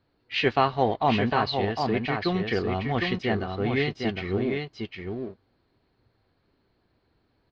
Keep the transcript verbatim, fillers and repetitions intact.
事发后，澳门大学随之终止了莫世健的合约及职务。